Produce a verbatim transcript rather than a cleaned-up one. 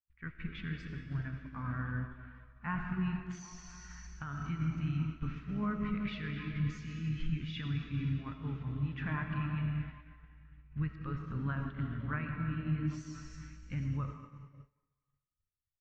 There are pictures of one of our athletes. Um, in the before picture, you can see he's showing you more oval knee tracking with both the left and the right knees. And what